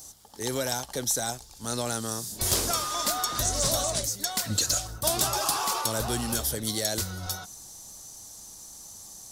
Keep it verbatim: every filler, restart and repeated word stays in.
Et voilà, comme ça, main dans la main. Une cata. Dans la bonne humeur familiale.